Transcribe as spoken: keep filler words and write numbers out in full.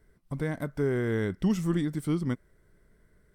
Og det er, at øh, du er selvfølgelig et af de fedeste mænd.